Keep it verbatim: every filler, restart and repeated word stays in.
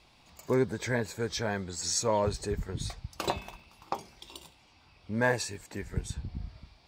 Look at the transfer chambers, the size difference. Massive difference.